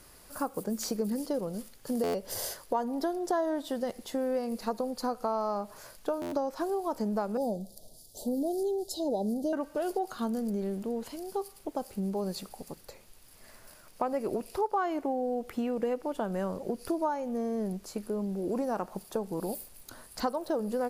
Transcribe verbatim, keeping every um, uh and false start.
하거든, 지금 현재로는. 근데 완전 자율주행 자동차가 좀 더 상용화된다면 부모님 차 맘대로 끌고 가는 일도 생각보다 빈번해질 것 같아. 만약에 오토바이로 비유를 해보자면, 오토바이는 지금 뭐 우리나라 법적으로 자동차 운전할